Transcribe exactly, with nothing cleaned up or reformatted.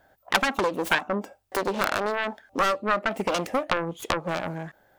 I can't believe this happened. Did you hit anyone? Well, we're about to get into it. Oh, okay, okay.